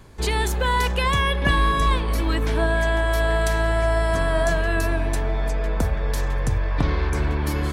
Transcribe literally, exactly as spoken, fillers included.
Just back at night with her.